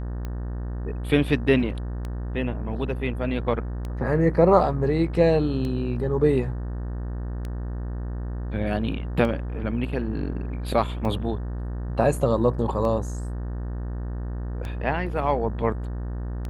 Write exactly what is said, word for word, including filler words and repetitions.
فين في الدنيا؟ فين موجودة؟ فين في أنهي قارة؟ في أنهي قارة؟ أمريكا الجنوبية. يعني تمام، الأمريكا ال- صح مظبوط. أنت عايز تغلطني وخلاص. يعني عايز أعوض برضه.